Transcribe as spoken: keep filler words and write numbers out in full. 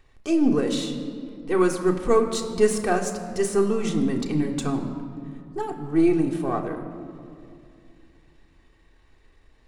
English. There was reproach, disgust, disillusionment in her tone. Not really, Father.